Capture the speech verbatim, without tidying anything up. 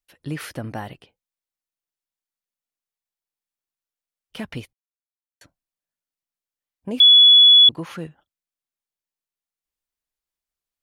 Lichtenberg. Kapitel nittonhundratjugosju.